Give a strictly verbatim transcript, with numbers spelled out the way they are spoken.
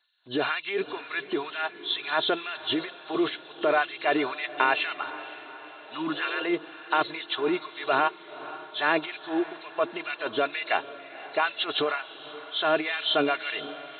जहाँगीरको मृत्यु हुँदा सिंहासनमा जीवित पुरुष उत्तराधिकारी हुने आशामा नूरजहाँले आफ्नी छोरीको विवाह जहाँगीरको उपपत्नीबाट जन्मेका कान्छो छोरा शहरयारसँग गरिन्।